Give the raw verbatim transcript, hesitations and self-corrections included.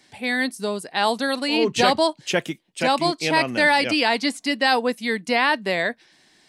parents, those elderly, oh, check, double check, check double check their I D. Yeah. I just did that with your dad there.